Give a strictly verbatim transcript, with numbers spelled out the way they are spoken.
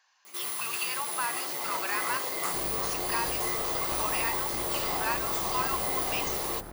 Incluyeron varios programas musicales coreanos y duraron solo un mes.